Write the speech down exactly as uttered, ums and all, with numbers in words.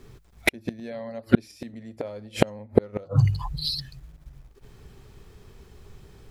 che ti dia una flessibilità, diciamo, per...